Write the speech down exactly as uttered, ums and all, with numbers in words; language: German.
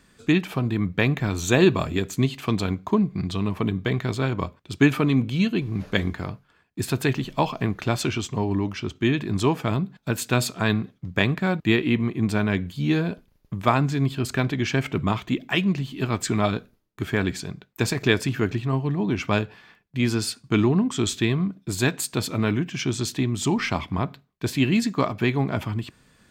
Bild von dem Banker selber, jetzt nicht von seinen Kunden, sondern von dem Banker selber. Das Bild von dem gierigen Banker ist tatsächlich auch ein klassisches neurologisches Bild insofern, als dass ein Banker, der eben in seiner Gier wahnsinnig riskante Geschäfte macht, die eigentlich irrational gefährlich sind. Das erklärt sich wirklich neurologisch, weil dieses Belohnungssystem setzt das analytische System so schachmatt, dass die Risikoabwägung einfach nicht